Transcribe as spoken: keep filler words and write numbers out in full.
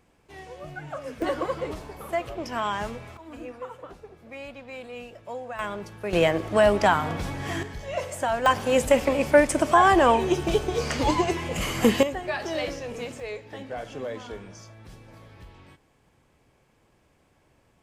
Second time, he was really, really all-round brilliant. Well done. So Lucky is definitely through to the final. Congratulations, you two. Congratulations.